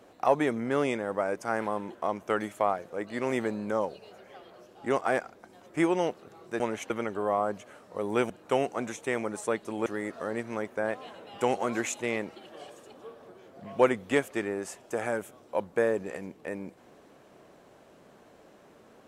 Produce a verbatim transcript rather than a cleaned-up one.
I'll be a millionaire by the time I'm I'm thirty-five. Like, you don't even know. You don't. I people don't that want to live in a garage or live don't understand what it's like to live straight or anything like that. Don't understand what a gift it is to have a bed and and